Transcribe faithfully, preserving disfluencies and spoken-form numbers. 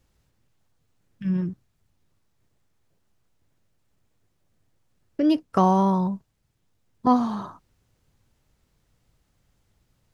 음. 그니까. 아,